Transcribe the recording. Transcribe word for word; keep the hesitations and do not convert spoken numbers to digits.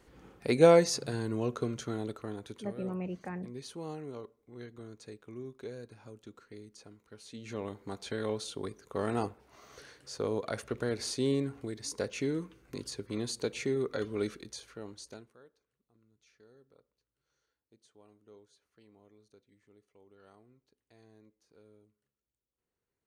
Hey guys, and welcome to another Corona tutorial. Latinoamericano. In this one, we are, we're going to take a look at how to create some procedural materials with Corona. So I've prepared a scene with a statue. It's a Venus statue. I believe it's from Stanford. I'm not sure, but it's one of those free models that usually float around. And uh,